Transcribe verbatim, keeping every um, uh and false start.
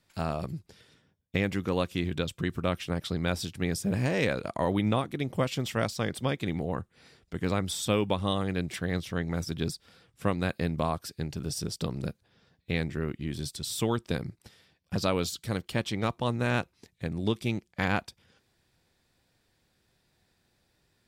Um, Andrew Galecki, who does pre-production, actually messaged me and said, hey, are we not getting questions for Ask Science Mike anymore? Because I'm so behind in transferring messages from that inbox into the system that Andrew uses to sort them. As I was kind of catching up on that and looking at